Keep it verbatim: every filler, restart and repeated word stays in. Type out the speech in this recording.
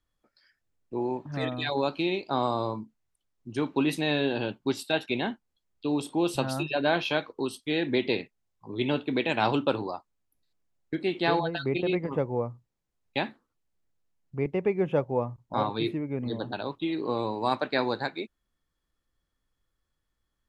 तो फिर क्या हाँ। हुआ कि अ, जो पुलिस ने पूछताछ की ना, तो उसको सबसे हाँ। ज्यादा शक उसके बेटे, विनोद के बेटे राहुल पर हुआ। क्योंकि क्या क्यों हुआ भाई, था बेटे कि, पे क्यों शक हुआ? क्या, बेटे पे क्यों शक हुआ? हाँ और वही किसी पे क्यों नहीं वही हुआ? बता रहा हूँ कि वहां पर क्या हुआ था कि